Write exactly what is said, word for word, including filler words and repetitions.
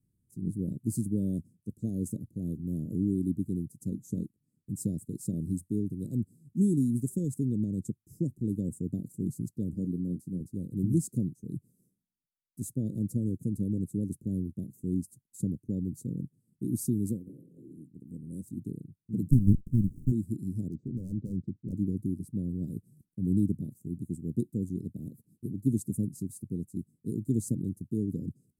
as well. This is where the players that are playing now are really beginning to take shape in Southgate's side. He's building it. And really, he was the first England manager to properly go for a back three since Glenn Hoddle in nineteen ninety-eight. And in this country, despite Antonio Conte and one or two others playing with back threes, some aplomb and so on, it was seen as, oh, what on earth are you doing? But again, he, he had it. No, I'm going to bloody well do this my way. And we need a back three because we're a bit dodgy at the back. It will give us defensive stability. It will give us something to build on.